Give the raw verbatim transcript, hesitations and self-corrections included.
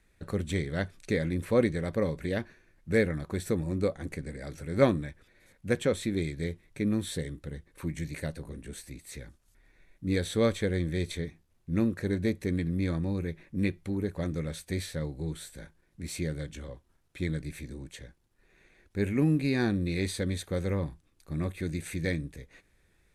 accorgeva che all'infuori della propria v'erano a questo mondo anche delle altre donne. Da ciò si vede che non sempre fu giudicato con giustizia. Mia suocera, invece, non credette nel mio amore neppure quando la stessa Augusta vi si adagiò, piena di fiducia. Per lunghi anni essa mi squadrò con occhio diffidente,